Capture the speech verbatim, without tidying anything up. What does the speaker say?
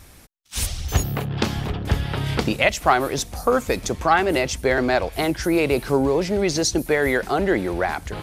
The Etch Primer is perfect to prime and etch bare metal and create a corrosion-resistant barrier under your Raptor.